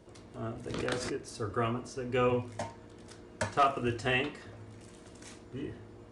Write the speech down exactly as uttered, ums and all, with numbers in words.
uh, the gaskets or grommets that go top of the tank. Yeah.